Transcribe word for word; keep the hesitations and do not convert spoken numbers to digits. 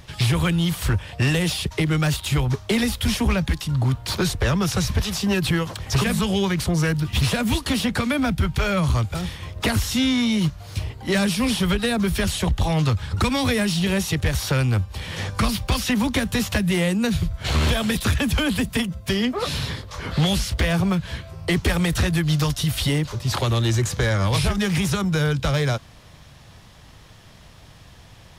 Je renifle, lèche et me masturbe et laisse toujours la petite goutte. Le sperme, ça c'est petite signature. C'est comme Zorro avec son Z. J'avoue que j'ai quand même un peu peur. Hein? Car si... Et un jour, je venais à me faire surprendre. Comment réagiraient ces personnes? Quand pensez-vous qu'un test A D N permettrait de détecter mon sperme et permettrait de m'identifier? Quand il se croit dans les experts. On va faire venir Grissom de Taré là.